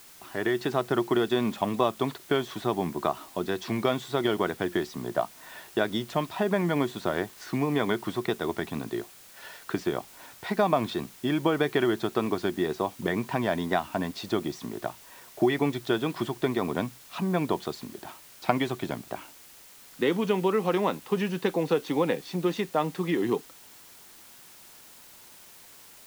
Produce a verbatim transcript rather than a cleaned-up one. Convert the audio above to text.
엘에이치 사태로 꾸려진 정부합동특별수사본부가 어제 중간 수사 결과를 발표했습니다. 약 이천팔백 명을 수사해 이십 명을 구속했다고 밝혔는데요. 글쎄요, 패가망신, 일벌백계를 외쳤던 것에 비해서 맹탕이 아니냐 하는 지적이 있습니다. 고위공직자 중 구속된 경우는 한 명도 없었습니다. 장규석 기자입니다. 내부 정보를 활용한 토지주택공사 직원의 신도시 땅 투기 의혹.